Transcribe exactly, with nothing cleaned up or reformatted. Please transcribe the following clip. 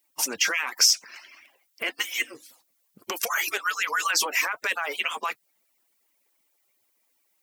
in the tracks. And then before I even really realized what happened, I, you know, I'm like,